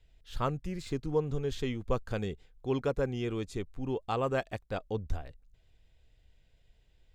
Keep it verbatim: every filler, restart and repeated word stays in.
শান্তির সেতুবন্ধনের সেই উপাখ্যানে কলকাতা নিয়ে রয়েছে পুরো আলাদা একটা অধ্যায়